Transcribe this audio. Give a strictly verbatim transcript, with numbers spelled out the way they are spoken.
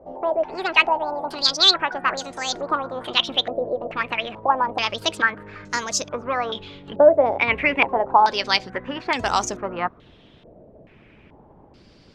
With using drug delivery and using some of the engineering approaches that we've employed, we can reduce injection frequencies even to once every four months or every six months, um, which is really both a, an improvement for the quality of life of the patient, but also for the